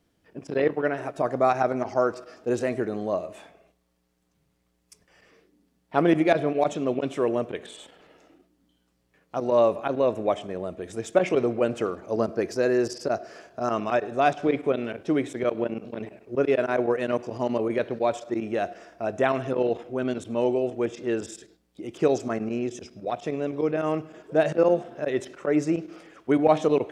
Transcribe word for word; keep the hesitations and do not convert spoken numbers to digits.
And today we're going to talk about having a heart that is anchored in love. How many of you guys have been watching the Winter Olympics? I love I love watching the Olympics, especially the Winter Olympics. That is, uh, um, I, last week, when two weeks ago, when, when Lydia and I were in Oklahoma, we got to watch the uh, uh, downhill women's moguls, which is, it kills my knees just watching them go down that hill. Uh, it's crazy. We watched a little